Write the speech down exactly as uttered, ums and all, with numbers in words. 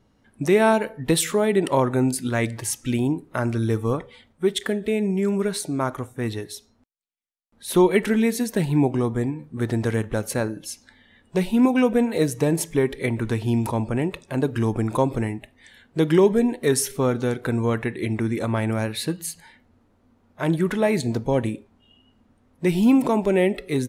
They are destroyed in organs like the spleen and the liver, which contain numerous macrophages. So it releases the hemoglobin within the red blood cells. The hemoglobin is then split into the heme component and the globin component. The globin is further converted into the amino acids and utilized in the body. The heme component is